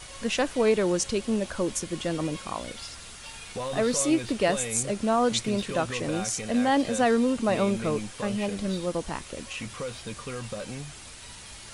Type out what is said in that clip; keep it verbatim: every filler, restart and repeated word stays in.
The chef-waiter was taking the coats of the gentlemen callers. I received the guests, playing, acknowledged the introductions, and, and then, as I removed my own coat, I handed him the little package. You press the clear button.